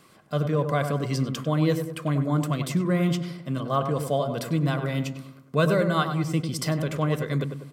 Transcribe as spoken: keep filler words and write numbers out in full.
Other people probably feel that he's in the twentieth, twenty-one, twenty-two range, and then a lot of people fall in between that range. Whether or not you think he's tenth or twentieth or in between,